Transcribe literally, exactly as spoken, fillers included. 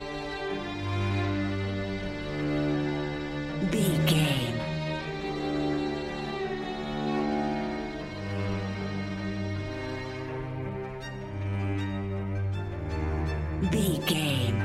Be game. Be game.